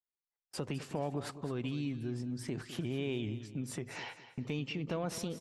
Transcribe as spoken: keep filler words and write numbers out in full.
só tem fogos coloridos e não sei o que, não sei, entende? Então, assim,